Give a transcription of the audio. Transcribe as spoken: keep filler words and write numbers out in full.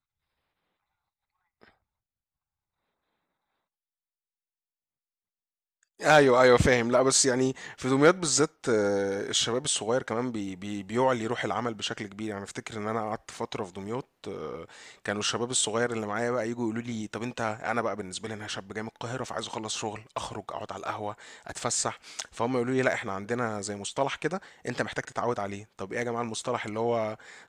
ايوه ايوه فاهم. لا بس يعني في دمياط بالذات آه، الشباب الصغير كمان بي بي بيعلي روح العمل بشكل كبير. يعني افتكر ان انا قعدت فتره في دمياط، آه، كانوا الشباب الصغير اللي معايا بقى يجوا يقولوا لي طب انت، انا بقى بالنسبه لي انا شاب جاي من القاهره فعايز اخلص شغل اخرج اقعد على القهوه اتفسح، فهم يقولوا لي لا احنا عندنا زي مصطلح كده انت محتاج تتعود عليه. طب ايه يا جماعه المصطلح اللي هو